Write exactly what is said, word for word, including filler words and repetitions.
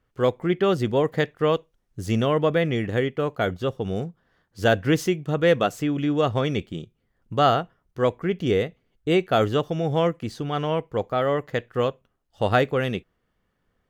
প্ৰকৃত জীৱৰ ক্ষেত্ৰত জিনৰ বাবে নিৰ্ধাৰিত কাৰ্যসমূহ যাদৃচ্ছিকভাৱে বাছি উলিওৱা হয় নেকি, বা প্ৰকৃতিয়ে এই কাৰ্যসমূহৰ কিছুমানৰ প্ৰকাৰৰ ক্ষেত্ৰত সহায় কৰে নেকি?